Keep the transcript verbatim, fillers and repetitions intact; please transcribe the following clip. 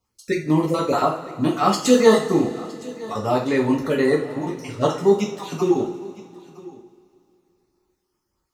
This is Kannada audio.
ತೆಗ್ ನೋಡಿದಾಗ ನಂಗೆ ಆಶ್ಚರ್ಯ ಆಯ್ತು. ಅದಾಗ್ಲೇ ಒಂದ್ ಕಡೆ ಪೂರ್ತಿ ಹರ್ತ್ ಹೋಗಿತ್ತು ಅದು.